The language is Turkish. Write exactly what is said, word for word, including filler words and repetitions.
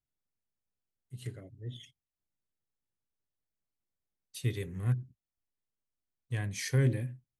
İki kardeş. Tyrion var. Yani şöyle.